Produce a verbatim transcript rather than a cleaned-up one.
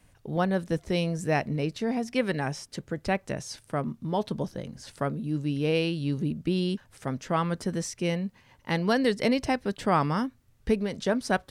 One of the things that nature has given us to protect us from multiple things, from U V A, U V B, from trauma to the skin. And when there's any type of trauma, pigment jumps up